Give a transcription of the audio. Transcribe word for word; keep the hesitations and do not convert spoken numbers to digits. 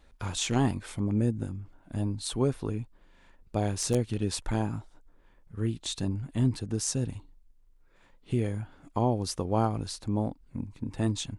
I shrank from amid them, and swiftly, by a circuitous path, reached and entered the city. Here all was the wildest tumult and contention.